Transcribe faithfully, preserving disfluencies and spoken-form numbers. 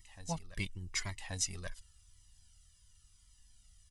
What beaten track has he left?